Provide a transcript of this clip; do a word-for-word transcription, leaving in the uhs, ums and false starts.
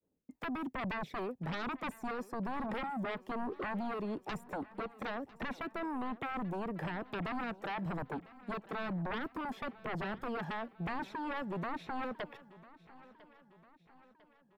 तबिर्-प्रदेशे भारतस्य सुदीर्घं walking aviary अस्ति, यत्र त्रिशतं मीटर् दीर्घा पदयात्रा भवति, यत्र द्वात्रिंशत् प्रजातयः देशीय विदेशीय पक्ष